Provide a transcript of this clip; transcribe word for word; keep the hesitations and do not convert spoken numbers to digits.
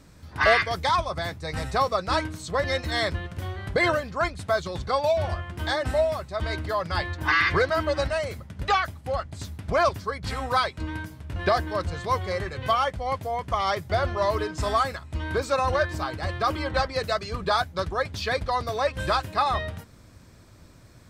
or for gallivanting until the night's swinging end. Beer and drink specials galore, and more to make your night. Remember the name, Darkfoots. We'll treat you right. Darkfoots is located at five four four five Bem Road in Salina. Visit our website at w w w dot the great shake on the lake dot com.